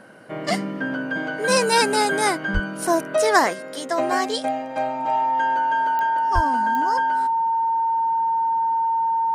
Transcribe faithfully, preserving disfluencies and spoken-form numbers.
え、ねえねえねえねえ、そっちは行き止まり？